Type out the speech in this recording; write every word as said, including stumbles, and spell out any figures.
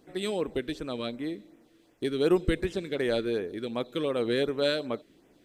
ஒரு பெட்டிஷனை வாங்கி, இது வெறும் பெட்டிஷன் கிடையாது, இது மக்களோட வேர்வை, மக்